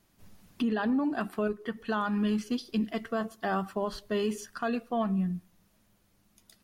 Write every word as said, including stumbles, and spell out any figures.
Die Landung erfolgte planmäßig in Edwards Air Force Base, Kalifornien.